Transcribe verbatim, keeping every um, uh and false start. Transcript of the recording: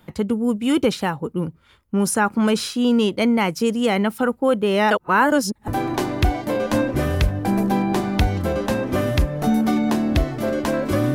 ta dubu biyu da sha hudu. Musa kuma shi ne ɗan Najeriya na farko da ya ƙwaro.